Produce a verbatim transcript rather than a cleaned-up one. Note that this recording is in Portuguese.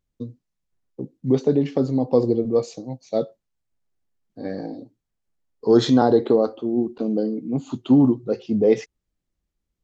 eu gostaria de fazer uma pós-graduação, sabe? É, hoje, na área que eu atuo também, no futuro, daqui dez